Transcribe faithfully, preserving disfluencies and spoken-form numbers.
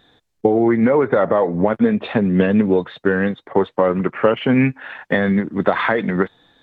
Well, what we know is that about one in ten men will experience postpartum depression, and with a heightened risk